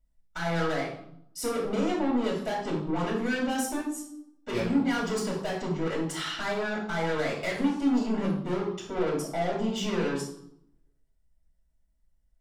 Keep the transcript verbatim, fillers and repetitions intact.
I R A. So it may have only affected one of your investments, but yep. you've now just affected your entire I R A. Everything you have built towards all these years